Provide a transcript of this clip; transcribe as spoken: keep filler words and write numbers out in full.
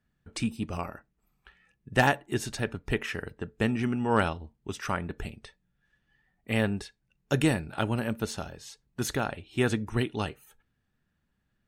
tiki bar. That is the type of picture that Benjamin Morel was trying to paint. And again, I want to emphasize, this guy, he has a great life.